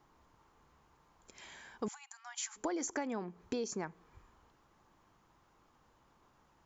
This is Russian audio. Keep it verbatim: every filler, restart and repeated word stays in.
выйду ночью в поле с конем песня